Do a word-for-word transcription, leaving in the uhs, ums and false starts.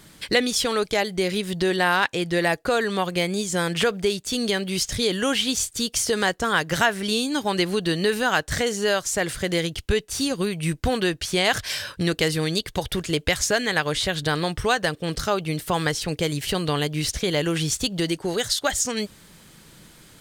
La mission locale des Rives de l'Aa et de la Colme organise un job dating industrie et logistique ce matin à Gravelines. Rendez-vous de neuf heures à treize heures, salle Frédéric Petit, rue du Pont-de-Pierre. Une occasion unique pour toutes les personnes à la recherche d'un emploi, d'un contrat ou d'une formation qualifiante dans l'industrie et la logistique de découvrir soixante